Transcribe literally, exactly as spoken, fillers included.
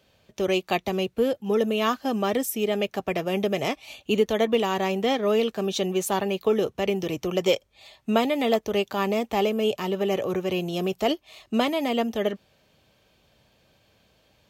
துறை கட்டமைப்பு முழுமையாக மறுசீரமைக்கப்பட வேண்டுமென இது தொடர்பில் ஆராய்ந்த ராயல் கமிஷன் விசாரணைக் குழு பரிந்துரைத்துள்ளது. மனநலத்துறைக்கான தலைமை அலுவலர் ஒருவரை நியமித்தல், மனநலம் தொடர்பு